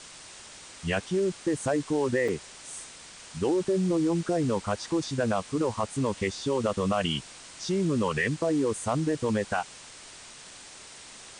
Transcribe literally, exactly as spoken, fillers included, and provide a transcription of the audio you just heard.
野球って最高です。同点のよんかいの勝ち越しだがプロ初の決勝打となり、チームの連敗をさんで止めた。